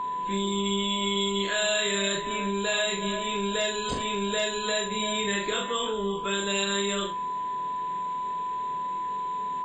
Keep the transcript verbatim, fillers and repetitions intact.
في آيات الله إلا, إلا الذين كفروا فلا يغفرون